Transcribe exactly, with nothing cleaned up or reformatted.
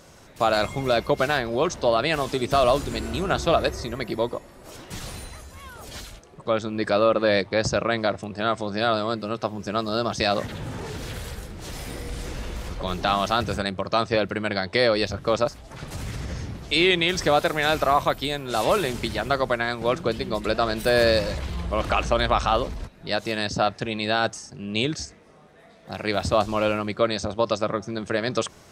para el jungla de Copenhagen Wolves. Todavía no ha utilizado la ultimate ni una sola vez, si no me equivoco. Lo cual es un indicador de que ese Rengar funcionar, funcionar. De momento no está funcionando demasiado. Comentábamos antes de la importancia del primer ganqueo y esas cosas. Y Nils, que va a terminar el trabajo aquí en la botlane, pillando a Copenhagen Wolves. Quentin completamente con los calzones bajados. Ya tiene esa Trinidad Nils. Arriba Soaz, Morelo, Nomicon y esas botas de reducción de enfriamientos